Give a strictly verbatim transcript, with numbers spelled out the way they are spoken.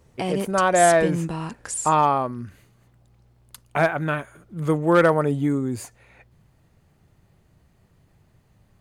Edit it's not as Spinbox. um I, I'm not the word I want to use